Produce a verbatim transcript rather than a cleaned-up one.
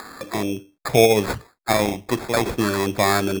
um, cause a dysplasia environment